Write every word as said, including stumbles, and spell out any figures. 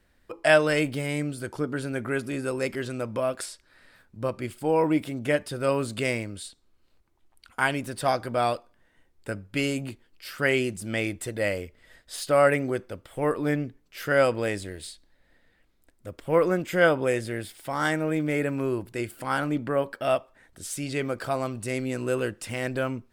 L A games, the Clippers and the Grizzlies, the Lakers and the Bucks. But before we can get to those games, I need to talk about the big trades made today, starting with the Portland Trailblazers. The Portland Trailblazers finally made a move. They finally broke up the C J McCollum, Damian Lillard tandem.